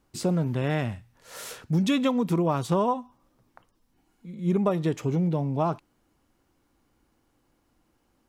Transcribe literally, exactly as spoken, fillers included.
있었는데 문재인 정부 들어와서 이른바 이제 조중동과